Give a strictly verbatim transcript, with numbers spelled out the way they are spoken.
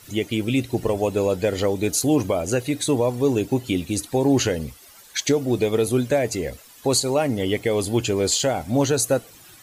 який влітку проводила Держаудитслужба, зафіксував велику кількість порушень. Що буде в результаті? Посилання, яке озвучили США, може стати